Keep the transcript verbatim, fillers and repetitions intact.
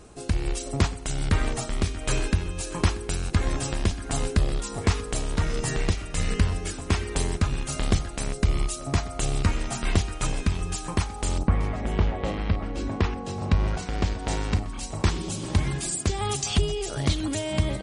Stacked heel in red.